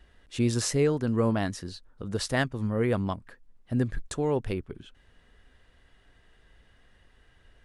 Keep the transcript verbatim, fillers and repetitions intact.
She is assailed in romances of the stamp of Maria Monk and in pictorial papers.